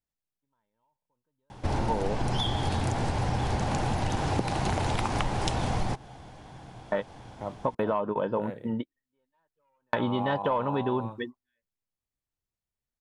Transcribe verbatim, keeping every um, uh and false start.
โอ้ครับต้องไปรอดูไอ้ตรงใช่อินเดียนาโจต้องไปดูเป็น